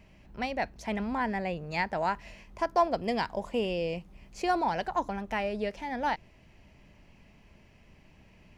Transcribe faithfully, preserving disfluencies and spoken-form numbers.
ไม่แบบใช้น้ำมันอะไรอย่างเงี้ยแต่ว่าถ้าต้มกับนึ่งอ่ะโอเคเชื่อหมอแล้วก็ออกกำลังกายเยอะแค่นั้นแหละ